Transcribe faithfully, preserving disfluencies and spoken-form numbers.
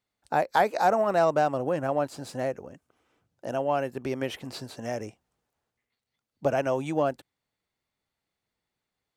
I, I, I don't want Alabama to win. I want Cincinnati to win. And I want it to be a Michigan-Cincinnati. But I know you want